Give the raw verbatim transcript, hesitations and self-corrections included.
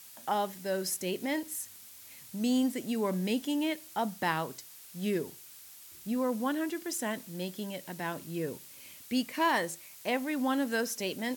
of those statements means that you are making it about you. You are one hundred percent making it about you, because every one of those statements